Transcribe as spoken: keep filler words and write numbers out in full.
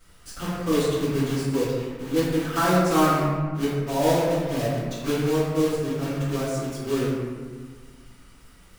It's come close to religious guilt, but yet we hide its on with all we can to bring more closely unto us its word.